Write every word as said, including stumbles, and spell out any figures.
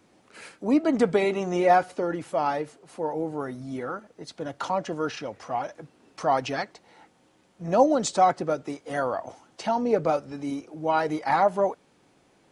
We've been debating the F thirty-five for over a year. It's been a controversial pro project. No one's talked about the Arrow. Tell me about the, the why the Avro